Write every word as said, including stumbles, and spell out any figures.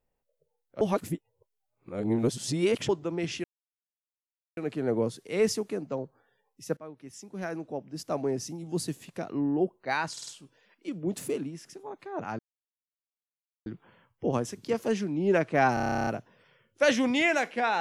O rock. Se é toda mexendo naquele negócio. Esse é o quentão. E você paga o quê? Cinco reais num copo desse tamanho assim e você fica loucaço e muito feliz. Que você fala, caralho. Porra, isso aqui é festa junina, cara. Festa junina, cara.